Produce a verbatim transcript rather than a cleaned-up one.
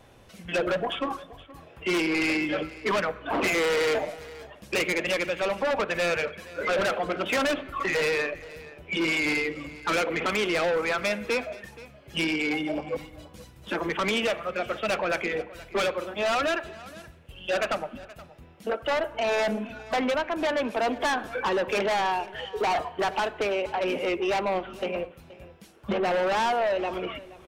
lo propuso y, y bueno, eh, le dije que tenía que pensarlo un poco, tener algunas conversaciones eh, y hablar con mi familia, obviamente, y o sea, con mi familia, con otras personas con las que tuve la oportunidad de hablar, y acá estamos. Doctor, eh, ¿le va a cambiar la impronta a lo que es la, la, la parte, eh, digamos, eh, del abogado, de la municipalidad?